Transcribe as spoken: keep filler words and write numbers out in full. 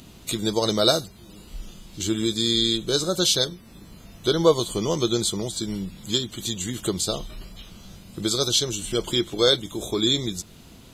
qui venait voir les malades. Je lui ai dit, Bezrat Hashem, donnez-moi votre nom. Elle m'a donné son nom, c'était une vieille petite juive comme ça. Bezrat Hashem, je me suis appris pour elle, Bikur Cholim,